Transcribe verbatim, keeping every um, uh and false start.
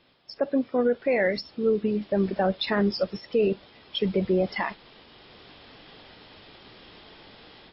Stopping for repairs will leave them without chance of escape should they be attacked.